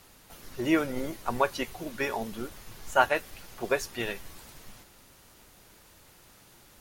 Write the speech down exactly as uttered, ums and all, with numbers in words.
Léonie, à moitié courbée en deux, s'arrête pour respirer.